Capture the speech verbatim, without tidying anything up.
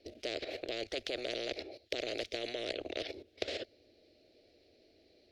että vaan tekemällä parannetaan maailmaa.